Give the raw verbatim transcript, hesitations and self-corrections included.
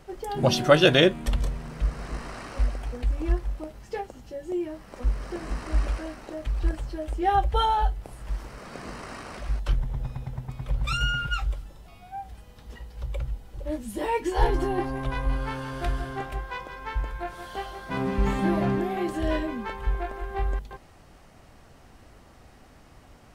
What's your pressure, dude? I'm so excited! So amazing!